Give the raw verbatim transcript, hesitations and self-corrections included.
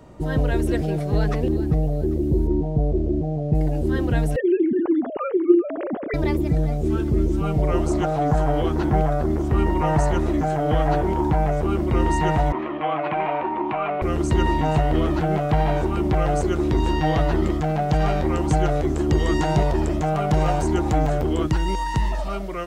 Find what I was looking for and then couldn't find what I was looking for. Find what I was looking for. Find what I was looking for. Find what I was looking for. Find what I was looking for. Find what I was looking for. Find what I was looking for. Find what I was looking for. Find what I was looking for. Find what I